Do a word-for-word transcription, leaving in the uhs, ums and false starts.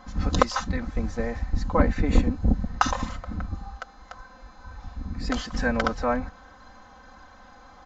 put these them things there. It's quite efficient. It seems to turn all the time.